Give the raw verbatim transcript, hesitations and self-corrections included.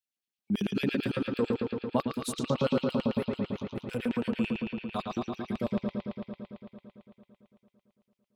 మెరుగైన ధరలతో మా కస్టమర్లకు పంపే ధరపడి నాకు